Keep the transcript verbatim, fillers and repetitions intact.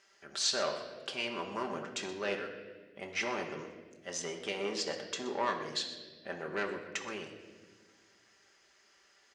himself came a moment or two later and joined them as they gazed at the two armies and the river between.